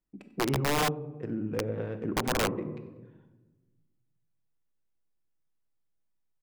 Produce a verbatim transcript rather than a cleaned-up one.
وايه هو الاوفر رايدنج.